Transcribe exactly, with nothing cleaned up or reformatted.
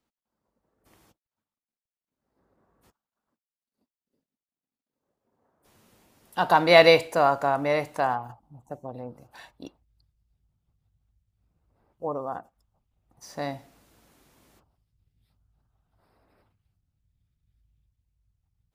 A cambiar esto, a cambiar esta, esta política. Y urbana, sí.